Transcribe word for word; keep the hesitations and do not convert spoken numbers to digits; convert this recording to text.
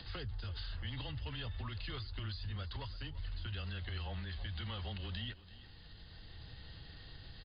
fête. Une grande première pour le kiosque Le Cinéma Toircé. Ce dernier accueillera en effet demain vendredi